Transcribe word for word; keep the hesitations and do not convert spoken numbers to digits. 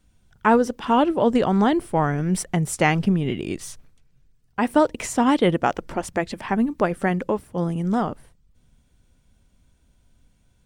I was a part of all the online forums and stan communities. I felt excited about the prospect of having a boyfriend or falling in love.